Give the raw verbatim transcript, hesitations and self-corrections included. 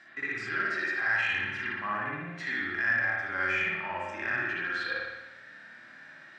It exerts its action through binding to and activation of the antigen receptor.